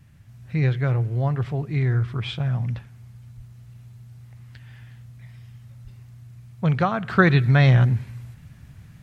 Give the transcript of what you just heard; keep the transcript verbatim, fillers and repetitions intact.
He has got a wonderful ear for sound. When God created man,